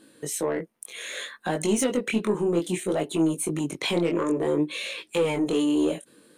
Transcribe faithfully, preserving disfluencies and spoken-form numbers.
the sword. Uh, these are the people who make you feel like you need to be dependent on them, and they